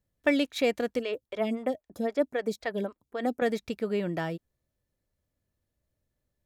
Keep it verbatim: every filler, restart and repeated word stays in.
ഇടപ്പള്ളി ക്ഷേത്രത്തിലെ രണ്ട് ധ്വജപ്രതിഷ്ഠകളും പുനഃപ്രതിഷ്ഠിക്കുകയുണ്ടായി